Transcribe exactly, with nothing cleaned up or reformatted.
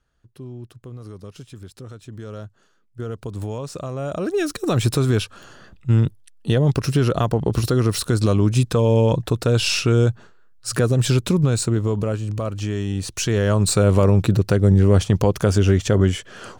Tu, tu pełna zgoda. Oczywiście, wiesz, trochę cię biorę, biorę pod włos, ale, ale nie, zgadzam się, to wiesz, ja mam poczucie, że a, oprócz tego, że wszystko jest dla ludzi, to, to też y, zgadzam się, że trudno jest sobie wyobrazić bardziej sprzyjające warunki do tego, niż właśnie podcast, jeżeli chciałbyś